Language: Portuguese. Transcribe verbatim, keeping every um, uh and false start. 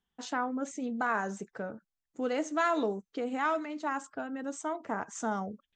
achar uma assim básica por esse valor, porque realmente as câmeras são, ca- são.